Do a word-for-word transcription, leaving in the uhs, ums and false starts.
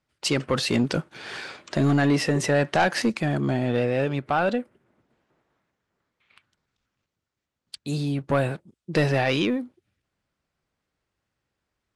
cien por ciento. Tengo una licencia de taxi que me heredé de mi padre. Y pues desde ahí